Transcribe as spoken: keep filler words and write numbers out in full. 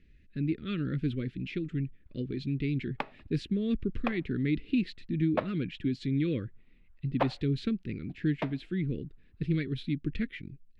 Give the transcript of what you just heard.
and the honor of his wife and children always in danger, the small proprietor made haste to do homage to his seigneur, and to bestow something on the church of his freehold, that he might receive protection